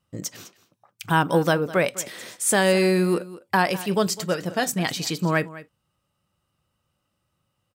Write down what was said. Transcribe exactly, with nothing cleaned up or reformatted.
Um, although a Brit. So uh, if you wanted to work with her personally, actually she's more open